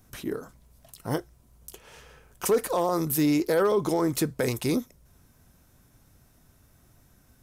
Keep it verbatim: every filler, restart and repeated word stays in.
here. All right. Click on the arrow going to banking.